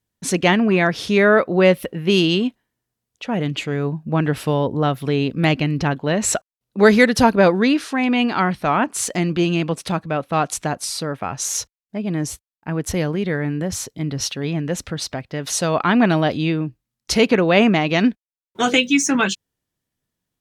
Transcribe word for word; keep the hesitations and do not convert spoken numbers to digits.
So again, we are here with the tried and true, wonderful, lovely Megan Douglas. We're here to talk about reframing our thoughts and being able to talk about thoughts that serve us. Megan is, I would say, a leader in this industry and this perspective. So I'm going to let you take it away, Megan. Well, thank you so much.